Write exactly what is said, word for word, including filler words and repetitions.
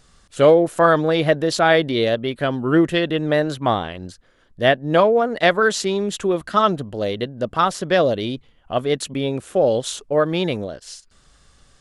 So firmly had this idea become rooted in men's minds that no one ever seems to have contemplated the possibility of its being false or meaningless.